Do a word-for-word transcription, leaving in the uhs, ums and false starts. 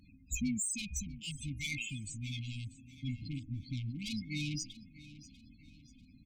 two sets of observations that are important here. One is